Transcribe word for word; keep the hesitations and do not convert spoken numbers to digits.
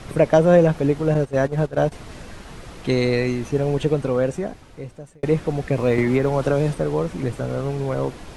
fracasos de las películas de hace años atrás que hicieron mucha controversia, estas series como que revivieron otra vez Star Wars y le están dando un nuevo